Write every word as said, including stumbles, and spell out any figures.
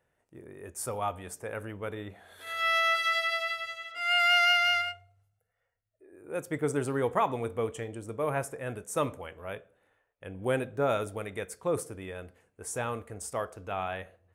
It's so obvious to everybody. That's because there's a real problem with bow changes. The bow has to end at some point, right? And when it does, when it gets close to the end, the sound can start to die